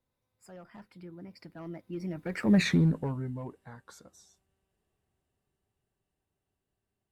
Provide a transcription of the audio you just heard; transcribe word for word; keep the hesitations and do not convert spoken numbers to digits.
So you'll have to do Linux development using a virtual machine or remote access.